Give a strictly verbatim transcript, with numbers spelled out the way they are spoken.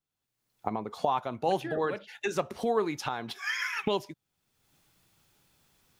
I'm on the clock on both your, boards. What? This is a poorly timed multi.